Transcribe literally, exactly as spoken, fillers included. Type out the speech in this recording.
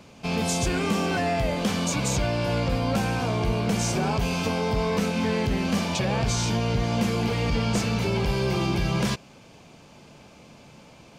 It's too late to turn around and stop for a minute, cash in your winnings and gold.